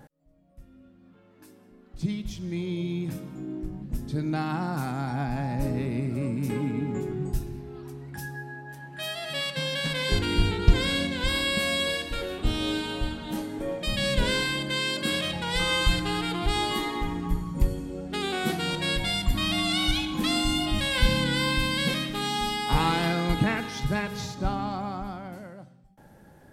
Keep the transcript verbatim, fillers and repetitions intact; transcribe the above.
Teach me tonight I'll catch that star.